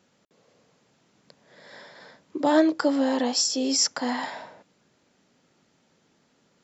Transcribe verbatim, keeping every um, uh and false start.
банковая российская